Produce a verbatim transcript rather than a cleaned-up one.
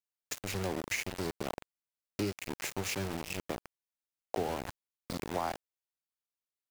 出生了五十六秒，列举出生于日本国以外